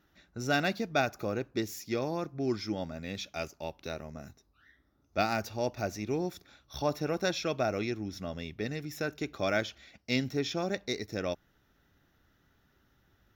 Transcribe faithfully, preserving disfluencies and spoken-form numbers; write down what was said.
زنک بدکاره بسیار برجوامنش از آب در آمد. بعدها پذیرفت خاطراتش را برای روزنامه‌ای بنویسد که کارش انتشار اعتراف